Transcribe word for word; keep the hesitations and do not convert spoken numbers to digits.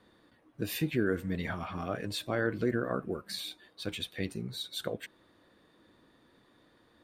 The figure of Minnehaha inspired later artworks, such as paintings, sculpture.